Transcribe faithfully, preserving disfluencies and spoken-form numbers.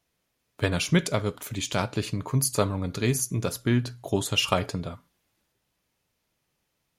Werner Schmidt erwirbt für die Staatlichen Kunstsammlungen Dresden das Bild "Großer Schreitender".